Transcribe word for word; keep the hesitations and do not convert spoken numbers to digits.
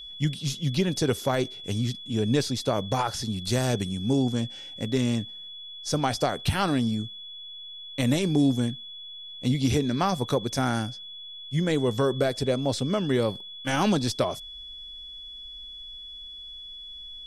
You, you you get into the fight and you you initially start boxing, you jab and you moving, and then somebody start countering you and they moving and you get hit in the mouth a couple of times. You may revert back to that muscle memory of, man, I'm gonna just start.